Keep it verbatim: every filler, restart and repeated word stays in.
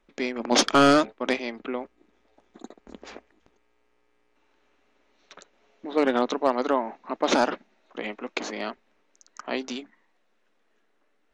Vamos a, por ejemplo, vamos a agregar otro parámetro a pasar, por ejemplo, que sea I D.